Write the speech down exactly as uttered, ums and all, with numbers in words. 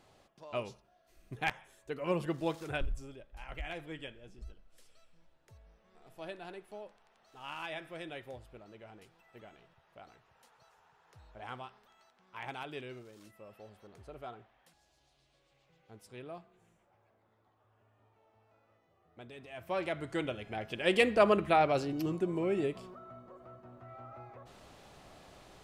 Post. Oh. Det går godt, du skal bruge den her lidt tidligere. Ja, okay, han er ikke fri igen. Jeg siger stille. Forhindrer han ikke for... Nej, han forhindrer ikke forsvarsspilleren. Det gør han ikke. Det gør han ikke. Fair nok. Og det han var... Ej, han har aldrig løbebanen for forsvarsspilleren. Så er det fair nok. Han triller. Men det, det er, folk er begyndt at lægge mærke til det. Og igen, dommerne plejer bare at sige, det må I ikke.